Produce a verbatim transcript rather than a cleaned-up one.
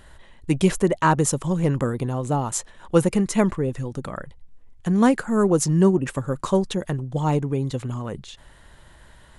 The gifted Abbess of Hohenberg in Alsace was a contemporary of Hildegard, and like her was noted for her culture and wide range of knowledge.